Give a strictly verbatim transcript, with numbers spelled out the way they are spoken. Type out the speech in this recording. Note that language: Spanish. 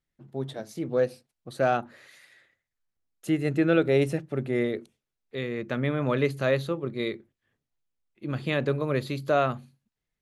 Pucha, sí, pues. O sea, sí, te entiendo lo que dices porque eh, también me molesta eso, porque imagínate un congresista.